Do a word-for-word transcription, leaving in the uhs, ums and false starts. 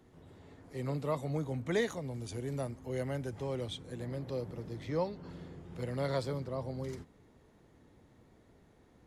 En un trabajo muy complejo, en donde se brindan obviamente todos los elementos de protección, pero no deja de ser un trabajo muy...